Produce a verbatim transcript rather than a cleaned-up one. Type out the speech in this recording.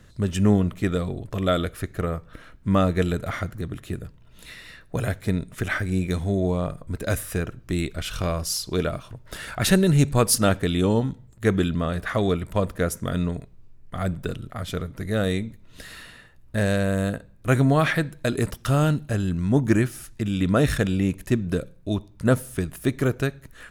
مجنون كذا وطلع لك فكرة ما قلد أحد قبل كذا، ولكن في الحقيقة هو متأثر بأشخاص وإلى آخره. عشان ننهي بود سناك اليوم قبل ما يتحول لبودكاست مع أنه عدل عشرة دقائق، آه رقم واحد، الإتقان المقرف اللي ما يخليك تبدأ وتنفذ فكرتك